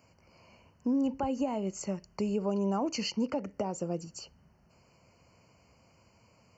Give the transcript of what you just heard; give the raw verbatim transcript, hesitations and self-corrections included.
Не появится, ты его не научишь никогда заводить.